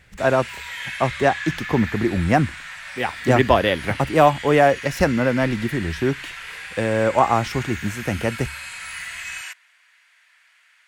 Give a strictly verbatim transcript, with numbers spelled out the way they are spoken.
er at, at jeg ikke kommer til å bli ung igjen. Ja, du blir ja. bare eldre. At, ja, og jeg, jeg kjenner det når jeg ligger fyllesyk, uh, og er så sliten, så tenker jeg, dette